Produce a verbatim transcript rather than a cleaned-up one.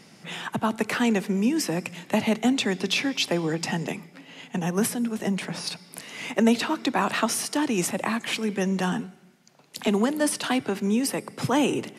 about the kind of music that had entered the church they were attending. And I listened with interest. And they talked about how studies had actually been done. And when this type of music played